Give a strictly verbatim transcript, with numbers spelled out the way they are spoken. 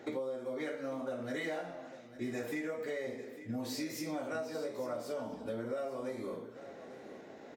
del gobierno de Almería y deciros que muchísimas gracias de corazón, de verdad lo digo.